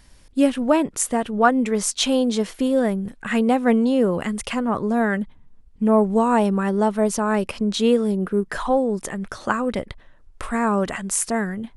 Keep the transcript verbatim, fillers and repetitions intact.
Yet whence that wondrous change of feeling I never knew and cannot learn, nor why my lover's eye congealing grew cold and clouded, proud and stern.